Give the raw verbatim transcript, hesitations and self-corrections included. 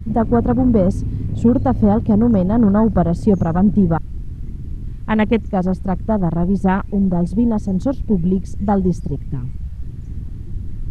de quatre bombers surt a fer el que anomenen una operació preventiva. En aquest cas es tracta de revisar un dels vint ascensors públics del districte.